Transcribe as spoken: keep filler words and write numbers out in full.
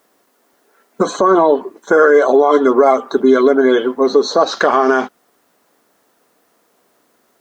The final ferry along the route to be eliminated was the Susquehanna.